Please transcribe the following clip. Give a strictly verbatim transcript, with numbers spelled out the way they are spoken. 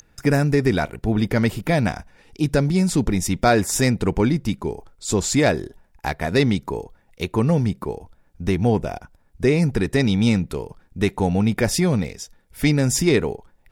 grande de la República Mexicana y también su principal centro político, social, académico, económico, de moda, de entretenimiento, de comunicaciones, financiero,